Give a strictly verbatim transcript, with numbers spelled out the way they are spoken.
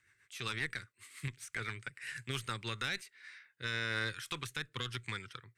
человека, скажем так, нужно обладать, чтобы стать проект-менеджером.